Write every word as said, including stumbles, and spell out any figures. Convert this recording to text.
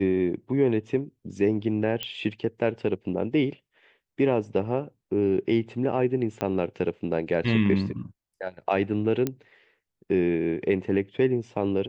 e, bu yönetim zenginler, şirketler tarafından değil, biraz daha e, eğitimli aydın insanlar tarafından gerçekleştiriliyor. Hmm. Yani aydınların, e, entelektüel insanların